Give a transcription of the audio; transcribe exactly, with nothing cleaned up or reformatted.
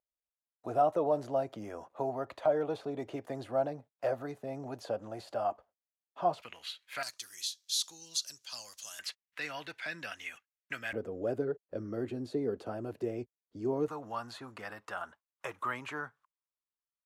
Without the ones like you, who work tirelessly to keep things running, everything would suddenly stop. Hospitals, factories, schools, and power plants, they all depend on you. No matter the weather, emergency, or time of day, you're the ones who get it done. At Grainger,